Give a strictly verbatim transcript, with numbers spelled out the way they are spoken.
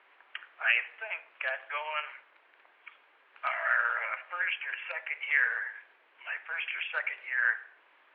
I think I'm going our uh, first or second year, my first or second year